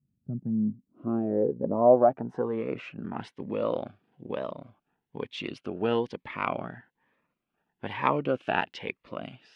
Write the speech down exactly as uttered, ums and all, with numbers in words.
something higher than all reconciliation must will, will, which is the will to power. But how doth that take place?